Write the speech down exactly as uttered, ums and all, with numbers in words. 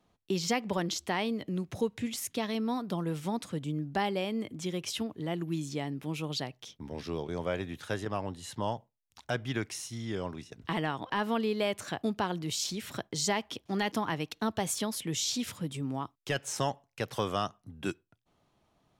Et Jacques Bronstein nous propulse carrément dans le ventre d'une baleine, direction la Louisiane. Bonjour Jacques. Bonjour, oui, on va aller du treizième arrondissement à Biloxi en Louisiane. Alors, avant les lettres, on parle de chiffres. Jacques, on attend avec impatience le chiffre du mois. quatre cent quatre-vingt-deux.